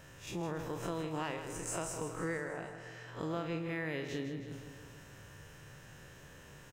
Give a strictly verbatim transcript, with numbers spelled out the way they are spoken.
more fulfilling life, a successful career, a loving marriage, and